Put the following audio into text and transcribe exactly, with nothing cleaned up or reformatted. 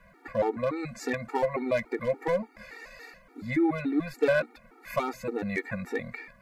problem, same problem like the GoPro, you will lose that faster than you can think.